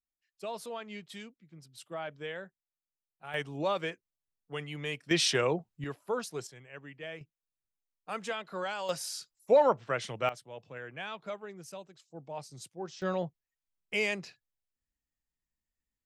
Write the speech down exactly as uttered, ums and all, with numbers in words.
It's also on YouTube. You can subscribe there. I love it when you make this show your first listen every day. I'm John Karalis, former professional basketball player, now covering the Celtics for Boston Sports Journal. And